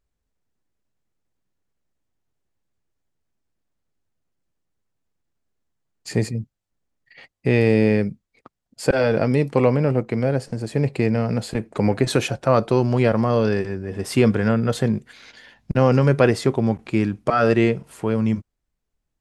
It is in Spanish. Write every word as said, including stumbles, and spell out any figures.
Sí, sí. Eh, o sea, a mí por lo menos lo que me da la sensación es que no, no sé, como que eso ya estaba todo muy armado de- desde siempre, ¿no? No sé, no, no me pareció como que el padre fue un